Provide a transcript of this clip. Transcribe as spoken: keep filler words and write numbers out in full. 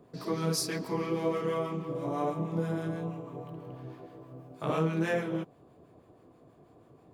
secula seculorum. Amen. Alleluia.